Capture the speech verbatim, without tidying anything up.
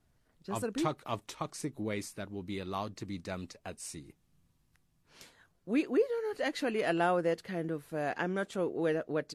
Just of, to- of toxic waste that will be allowed to be dumped at sea. We we do not actually allow that kind of, uh, I'm not sure whether, what